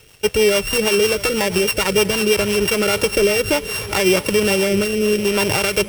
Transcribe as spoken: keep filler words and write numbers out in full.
توفيها الليلة الماضية استعدادا لرمي الجمرات الثلاث أو يقضون يومين لمن أراد